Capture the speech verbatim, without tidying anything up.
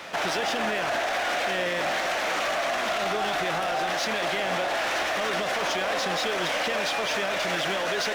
Position there. Um, I don't know if he has, I haven't seen it again, but that was my first reaction, so it was Kenny's first reaction as well. But it's a